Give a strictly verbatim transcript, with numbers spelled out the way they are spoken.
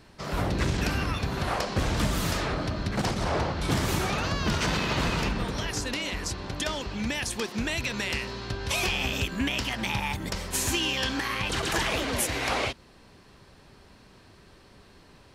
The lesson is, don't mess with Mega Man. Hey, Mega Man, feel my bite.